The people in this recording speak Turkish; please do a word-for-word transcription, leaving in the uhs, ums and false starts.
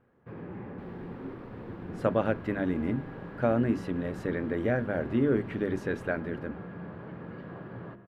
Sabahattin Ali'nin Kaan'ı isimli eserinde yer verdiği öyküleri seslendirdim.